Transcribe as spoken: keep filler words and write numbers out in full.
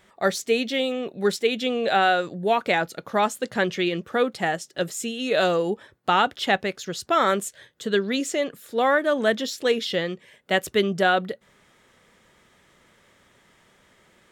are staging, were staging uh, walkouts across the country in protest of C E O Bob Chapek's response to the recent Florida legislation that's been dubbed